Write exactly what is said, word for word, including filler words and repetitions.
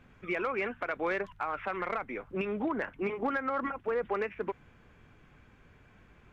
dialoguen para poder avanzar más rápido. Ninguna, ninguna norma puede ponerse por